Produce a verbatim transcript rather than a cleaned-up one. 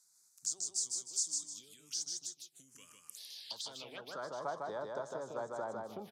So, zurück zu Jürgen Schmidt-Huber. Auf seiner Website schreibt er, dass er seit seinem